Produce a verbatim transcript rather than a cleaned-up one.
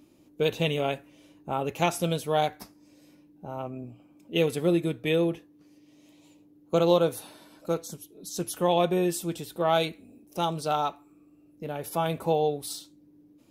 But anyway, uh, the customers wrapped. Um, yeah, it was a really good build. Got a lot of got some subscribers, which is great. Thumbs up, you know, phone calls.